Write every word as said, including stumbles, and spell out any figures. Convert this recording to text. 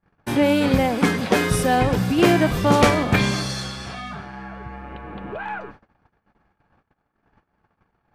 Feeling so beautiful.